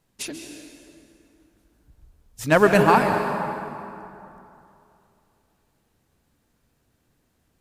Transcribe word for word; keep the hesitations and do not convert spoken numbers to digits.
It's never been higher.